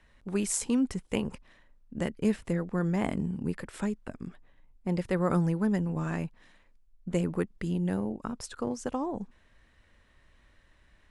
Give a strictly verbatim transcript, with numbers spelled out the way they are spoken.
We seem to think that if there were men, we could fight them, and if there were only women, why, they would be no obstacles at all.